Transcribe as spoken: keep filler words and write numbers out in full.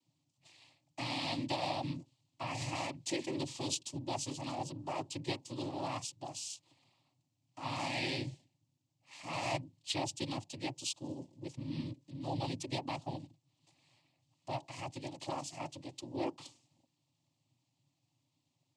And um, I had taken the first two buses, and I was about to get to the last bus. I had just enough to get to school with no money to get back home. But I had to get to class, I had to get to work.